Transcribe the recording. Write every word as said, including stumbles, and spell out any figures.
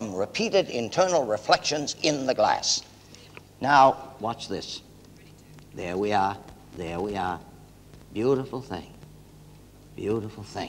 repeated internal reflections in the glass. Now, watch this. There we are. There we are. Beautiful thing. Beautiful thing.